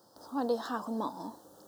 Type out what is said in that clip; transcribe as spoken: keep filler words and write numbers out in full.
สวัสดีค่ะคุณหมอ